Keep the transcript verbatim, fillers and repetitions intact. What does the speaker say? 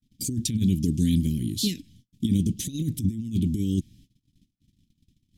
core tenet of their brand values. Yeah. You know, the product that they wanted to build